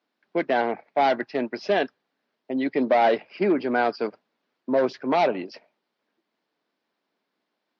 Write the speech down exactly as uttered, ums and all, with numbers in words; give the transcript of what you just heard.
put down five or ten percent, and you can buy huge amounts of most commodities.